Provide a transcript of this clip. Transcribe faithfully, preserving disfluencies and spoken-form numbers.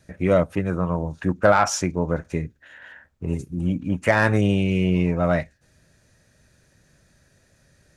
Io alla fine sono più classico perché eh, i, i cani, vabbè,